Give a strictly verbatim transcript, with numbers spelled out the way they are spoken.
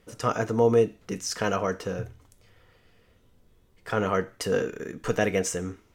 At the, at the moment, it's kind of hard to kind of hard to put that against him.